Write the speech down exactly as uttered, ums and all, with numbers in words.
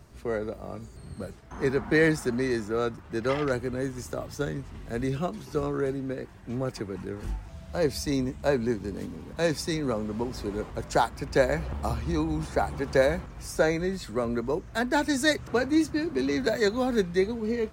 further on. But it appears to me as though they don't recognize the stop signs, and the humps don't really make much of a difference. I've seen, I've lived in England, I've seen roundabouts with a, a tractor tire, a huge tractor tire, signage, roundabout, and that is it. But these people believe that you're going to dig over here